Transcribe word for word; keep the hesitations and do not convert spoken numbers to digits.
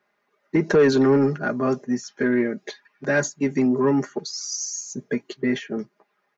Little is known about this period, thus giving room for speculation.